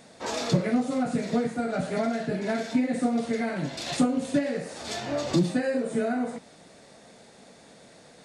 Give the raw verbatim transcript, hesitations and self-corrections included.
Porque no son las encuestas las que van a determinar quiénes son los que ganan. Son ustedes, ustedes los ciudadanos.